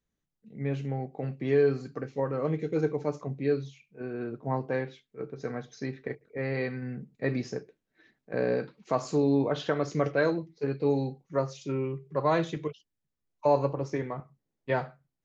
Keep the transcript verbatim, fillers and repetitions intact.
mesmo com pesos e por aí fora. A única coisa que eu faço com pesos, uh, com halteres, para ser mais específico, é, é, é bíceps. Uh, faço, acho que chama-se martelo, ou seja, estou com os braços para baixo e depois roda para cima. Yeah.